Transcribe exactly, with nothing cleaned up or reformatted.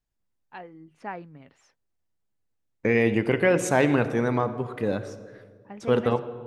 Alzheimer's. Eh, yo creo que Alzheimer tiene más búsquedas. Sobre Alzheimer's. todo